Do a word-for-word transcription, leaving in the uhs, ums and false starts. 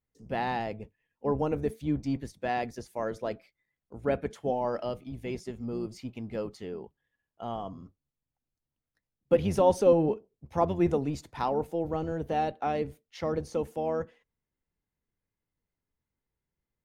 bag, or one of the few deepest bags as far as like repertoire of evasive moves he can go to. Um, but he's also probably the least powerful runner that I've charted so far.